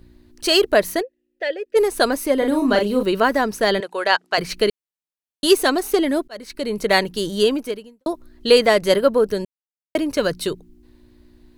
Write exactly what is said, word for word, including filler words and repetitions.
Chairperson, తలెత్తిన సమస్యలను మరియు వివాదాంశాలను కూడా పరిష్కరించి, ఈ సమస్యలను పరిష్కరించడానికి ఏమి జరిగిందో లేదా జరగబోతుందో వివరించవచ్చు.